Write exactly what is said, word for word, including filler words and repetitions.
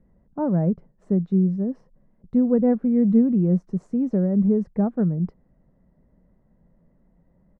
"All right," said Jesus. "Do whatever your duty is to Caesar and his government."